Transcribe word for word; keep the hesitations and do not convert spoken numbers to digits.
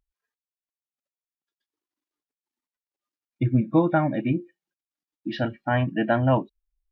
If we go down a bit, we shall find the downloads.